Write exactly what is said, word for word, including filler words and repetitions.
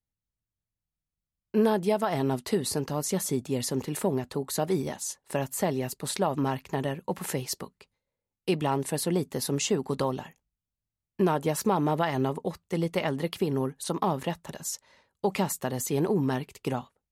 Nadja var en av tusentals yazidier som tillfångatogs av I S för att säljas på slavmarknader och på Facebook. Ibland för så lite som tjugo dollar. Nadjas mamma var en av åttio lite äldre kvinnor som avrättades och kastades i en omärkt grav.